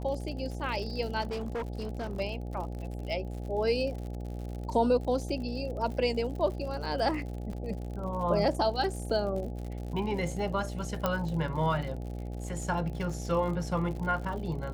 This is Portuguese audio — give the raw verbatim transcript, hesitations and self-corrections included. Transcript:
conseguiu sair, eu nadei um pouquinho também, pronto, meu filho. Aí foi como eu consegui aprender um pouquinho a nadar. Oh. Foi a salvação. Menina, esse negócio de você falando de memória, você sabe que eu sou uma pessoa muito natalina,